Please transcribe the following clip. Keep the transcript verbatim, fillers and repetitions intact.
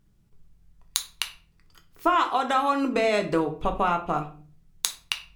Fa a ɔda hɔ no bɛyɛ dɛw papaapa.